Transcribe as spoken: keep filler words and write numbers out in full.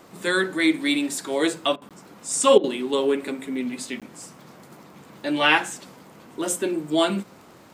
third grade reading scores of solely low-income community students. And last, less than one